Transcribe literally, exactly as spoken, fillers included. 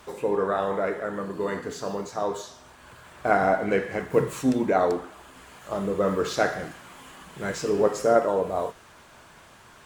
float around. I, I remember going to someone's house uh, and they had put food out on November second. And I said, well, what's that all about?